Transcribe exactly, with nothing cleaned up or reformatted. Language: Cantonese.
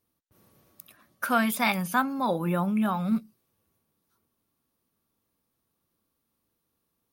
佢成身毛茸茸